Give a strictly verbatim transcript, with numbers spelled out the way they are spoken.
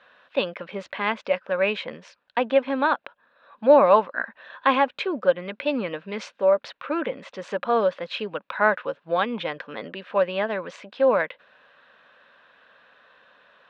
Think of his past declarations. I give him up. Moreover, I have too good an opinion of Miss Thorpe's prudence to suppose that she would part with one gentleman before the other was secured.